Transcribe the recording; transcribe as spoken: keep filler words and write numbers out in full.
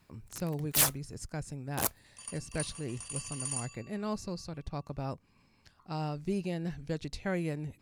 So we're going to be discussing that, especially what's on the market, and also sort of talk about uh, vegan, vegetarian